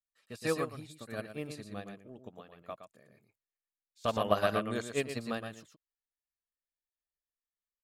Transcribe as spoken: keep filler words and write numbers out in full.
ja se on historian ensimmäinen ulkomainen kapteeni. Samalla hän on myös ensimmäinen